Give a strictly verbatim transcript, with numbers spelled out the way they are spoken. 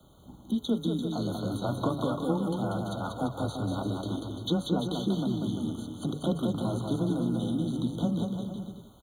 Each of these elephants have got their own character or personality, just like human beings, and Edwin has given them names depending